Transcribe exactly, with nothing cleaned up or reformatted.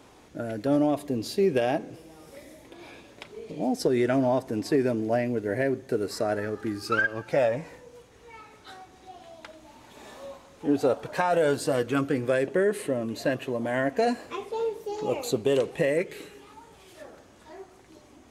Uh, don't often see that. Also, you don't often see them laying with their head to the side. I hope he's uh, okay. Here's a Picado's uh, jumping viper from Central America. Looks a bit opaque.